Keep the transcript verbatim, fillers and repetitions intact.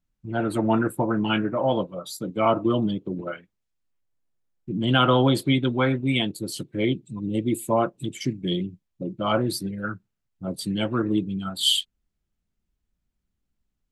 And that is a wonderful reminder to all of us that God will make a way. It may not always be the way we anticipate or maybe thought it should be, but God is there. God's never leaving us.